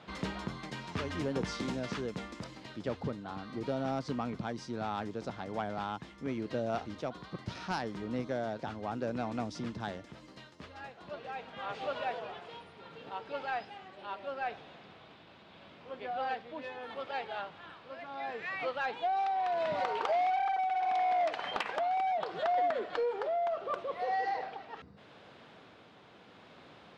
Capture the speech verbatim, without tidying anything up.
所以艺人的期呢是比较困难，有的呢是忙于拍戏啦，有的是海外啦，因为有的比较不太有那个敢玩的那种那种心态。各自爱啊，各自爱啊，各自爱啊，各自爱，各自爱，不行，各自爱啊，各自爱，各自爱。